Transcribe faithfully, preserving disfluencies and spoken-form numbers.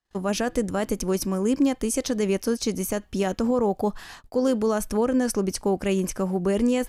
вважати двадцять восьме липня тисяча дев'ятсот шістдесят п'ятого року, коли була створена Слобідсько-Українська губернія